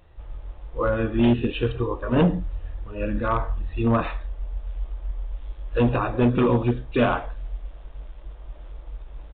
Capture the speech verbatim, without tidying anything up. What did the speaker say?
وفي في الشيفت هو كمان، ونرجع لسين واحد. انت عدلت الاوبجكت بتاعك